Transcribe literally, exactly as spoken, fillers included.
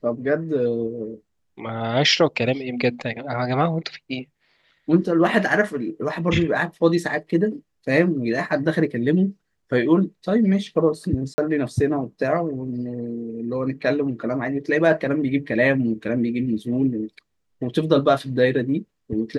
فبجد آه، ما عشرة وكلام ايه بجد يا جماعة، يا جماعة هو انتوا في ايه؟ وانت الواحد عارف ال- الواحد برضه بيبقى قاعد فاضي ساعات كده، فاهم، ويلاقي حد داخل يكلمه، فيقول طيب ماشي خلاص نسلي نفسنا وبتاع، واللي هو نتكلم وكلام عادي، تلاقي بقى الكلام بيجيب كلام والكلام بيجيب نزول، وتفضل بقى في الدايرة دي،